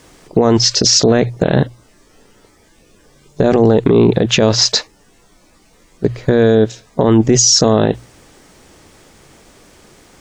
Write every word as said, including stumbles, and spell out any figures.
wants to select that, that'll let me adjust the curve on this side.